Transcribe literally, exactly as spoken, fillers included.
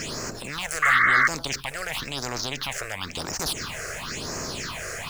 ni de la igualdad entre españoles, ni de los derechos fundamentales.